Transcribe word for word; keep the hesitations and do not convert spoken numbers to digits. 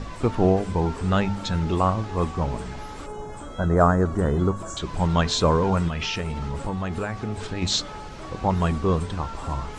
before both night and love are gone. And the eye of day looks upon my sorrow and my shame, upon my blackened face, upon my burnt up heart.